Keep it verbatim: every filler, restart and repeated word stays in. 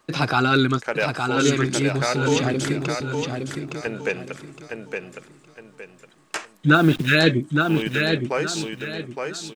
تضحك على الاقل مثلا، تضحك على الاقل يعمل ايه، بص مش عارف ايه، بص مش عارف ايه. Inbender, Inbender, Inbender. لا مش غابي، لا مش غابي، لا مش غابي.